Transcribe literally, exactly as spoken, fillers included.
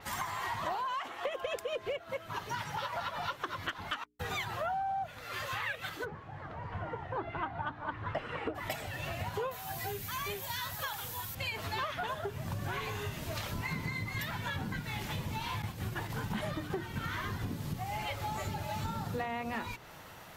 แรงอ่ะ